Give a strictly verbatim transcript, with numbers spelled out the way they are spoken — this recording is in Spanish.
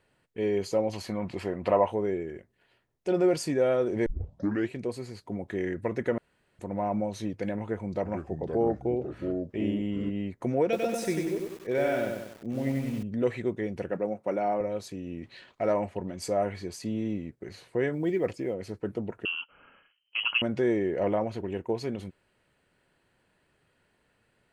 Eh, estábamos haciendo entonces, un trabajo de, de la universidad, de colegio, entonces es como que prácticamente formábamos y teníamos que juntarnos poco a poco. Y como era tan seguido, era muy lógico que intercambiamos palabras y hablábamos por mensajes y así. Y pues fue muy divertido ese aspecto porque realmente hablábamos de cualquier cosa y nos